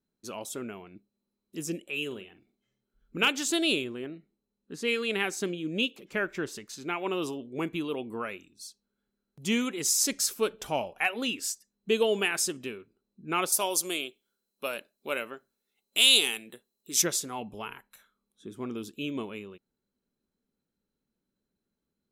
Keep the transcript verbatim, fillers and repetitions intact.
is also known, is an alien. But not just any alien. This alien has some unique characteristics. He's not one of those wimpy little grays. Dude is six foot tall, at least. Big old massive dude. Not as tall as me, but whatever. And he's dressed in all black. So he's one of those emo aliens.